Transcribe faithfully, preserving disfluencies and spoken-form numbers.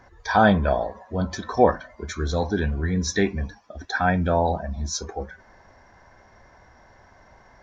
Tyndall went to court which resulted in reinstatement of Tyndall and his supporters.